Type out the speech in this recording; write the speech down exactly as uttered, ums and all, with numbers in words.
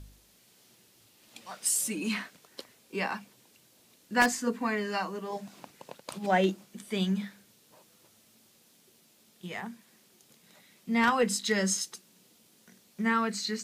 Let's see. Yeah. That's the point of that little light thing. Yeah. Now it's just, now it's just